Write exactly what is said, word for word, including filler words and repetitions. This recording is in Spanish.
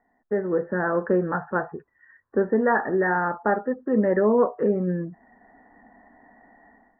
deshuesada, ok, más fácil. Entonces la, la partes primero en,